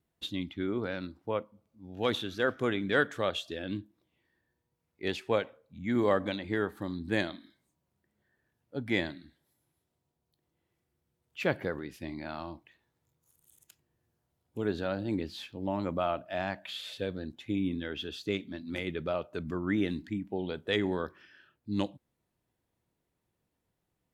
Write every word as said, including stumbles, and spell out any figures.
listening to and what voices they're putting their trust in is what you are going to hear from them. Again, check everything out. What is that? I think it's along about Acts seventeen. There's a statement made about the Berean people that they were no